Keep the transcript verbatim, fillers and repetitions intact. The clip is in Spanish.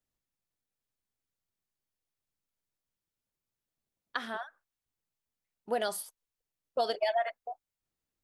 Ajá. Bueno, s- podría dar.